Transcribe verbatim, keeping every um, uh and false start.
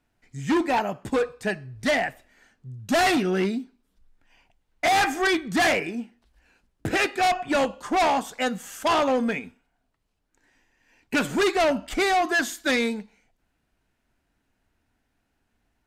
You got to put to death daily, every day, pick up your cross and follow me. Because we're going to kill this thing